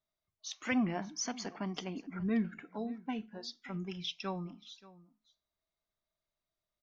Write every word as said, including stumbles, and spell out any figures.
Springer subsequently removed all papers from these journals.